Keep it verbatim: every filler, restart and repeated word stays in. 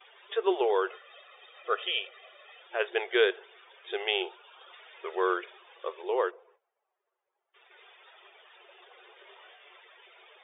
to the Lord, for he has been good to me. The word of the Lord.